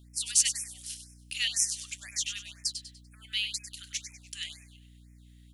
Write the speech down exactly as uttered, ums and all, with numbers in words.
So I set forth, careless of what direction I went, and remained in the country all day.